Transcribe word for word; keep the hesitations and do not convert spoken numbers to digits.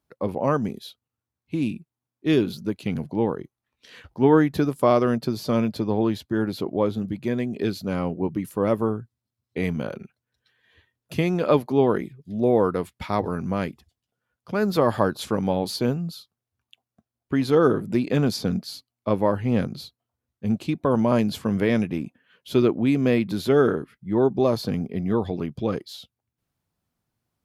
of armies. He is the King of glory. Glory to the Father, and to the Son, and to the Holy Spirit, as it was in the beginning, is now, will be forever. Amen. King of glory, Lord of power and might, cleanse our hearts from all sins, preserve the innocence of our hands, and keep our minds from vanity, so that we may deserve your blessing in your holy place.